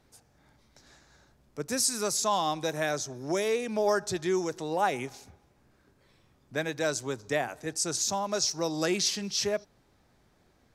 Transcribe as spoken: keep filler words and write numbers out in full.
But this is a psalm that has way more to do with life than it does with death. It's a psalmist's relationship